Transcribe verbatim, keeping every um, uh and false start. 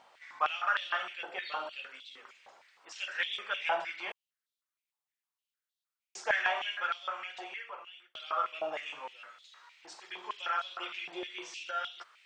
बराबर अलाइन करके बंद कर दीजिए। इसका थ्रेडिंग का ध्यान दीजिए, इसका अलाइनमेंट बराबर होना चाहिए वरना ये बराबर बंद नहीं होगा। इसको बिल्कुल बराबर देख लीजिए कि सीधा